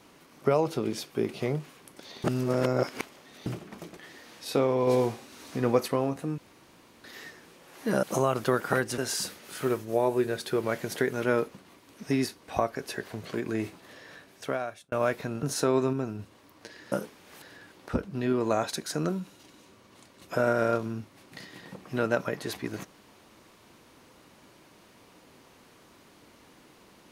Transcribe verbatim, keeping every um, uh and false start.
relatively speaking. Um, uh, so, you know, what's wrong with them? Yeah, a lot of door cards, this sort of wobbliness to them, I can straighten that out. These pockets are completely thrashed. Now I can sew them and uh, put new elastics in them. Um, you know, that might just be the